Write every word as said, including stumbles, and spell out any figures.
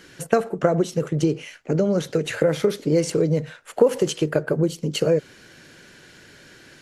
ставку про обычных людей. Подумала, что очень хорошо, что я сегодня в кофточке, как обычный человек.